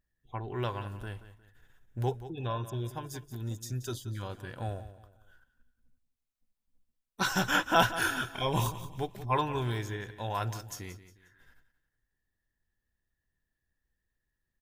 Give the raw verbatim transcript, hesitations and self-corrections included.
바로 올라가는데 먹고 나서 삼십 분이 진짜 중요하대. 어. 아, 먹- 먹고 바로 놓으면 이제 어 안 좋지.